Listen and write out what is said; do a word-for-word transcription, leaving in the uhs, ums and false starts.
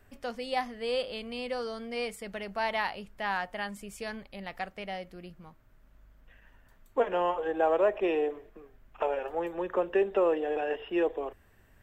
estos días de enero donde se prepara esta transición en la cartera de turismo? Bueno, la verdad que, a ver, muy muy contento y agradecido por